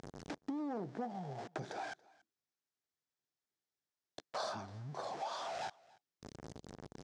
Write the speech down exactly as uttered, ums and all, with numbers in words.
又抱不得，很可怕了。